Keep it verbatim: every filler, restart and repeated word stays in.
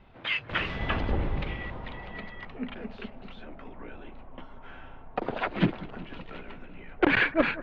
It's simple, really. I'm just better than you.